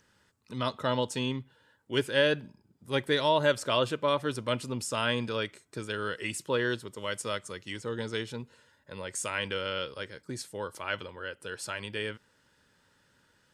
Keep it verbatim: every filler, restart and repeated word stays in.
Mount Carmel team with Ed, like they all have scholarship offers. A bunch of them signed like because they were ace players with the White Sox like youth organization, and like signed a like at least four or five of them were at their signing day.